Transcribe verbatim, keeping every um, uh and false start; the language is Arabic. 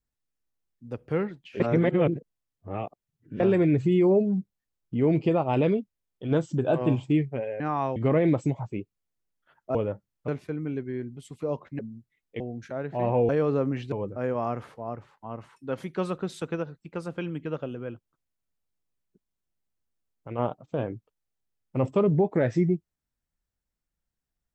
ذا بيرج. ايوه. اه اتكلم ان في يوم يوم كده عالمي الناس بتقتل اه فيه في جرائم مسموحه فيه. هو ده. ده الفيلم اللي بيلبسوا فيه اقنعة ومش عارف اه ايه. هو ايوه ده مش ده. هو ده. ايوه عارفه عارفه عارفه ده في كذا قصة كده، في كذا فيلم كده، خلي بالك. انا فاهم. انا افترض بكره يا سيدي